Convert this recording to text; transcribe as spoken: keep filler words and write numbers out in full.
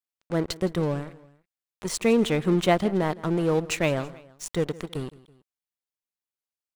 went to the door. The stranger whom Jet had met on the old trail stood at the gate.